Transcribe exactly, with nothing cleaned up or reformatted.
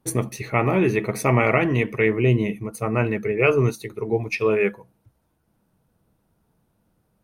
в психоанализе как самое раннее проявление эмоциональной привязанности к другому человеку.